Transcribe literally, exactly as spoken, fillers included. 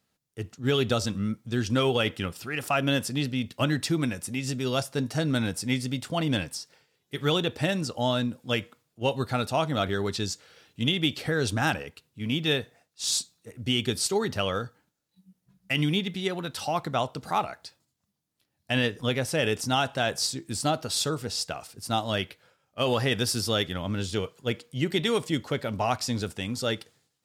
it really doesn't, there's no like, you know, three to five minutes. It needs to be under two minutes. It needs to be less than ten minutes. It needs to be twenty minutes. It really depends on like what we're kind of talking about here, which is you need to be charismatic. You need to be a good storyteller, and you need to be able to talk about the product. And it, like I said, it's not that, it's not the surface stuff. It's not like, oh, well, hey, this is like, you know, I'm going to just do it. Like you could do a few quick unboxings of things. Like